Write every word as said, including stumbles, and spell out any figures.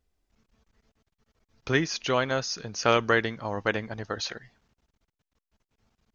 Please join us in celebrating our wedding anniversary.